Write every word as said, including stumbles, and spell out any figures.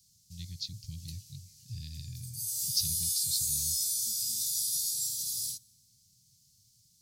negativ påvirkning af, af tilvækst og så videre.